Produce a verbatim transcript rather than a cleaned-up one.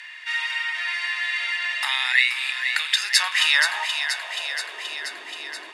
I go to the top here.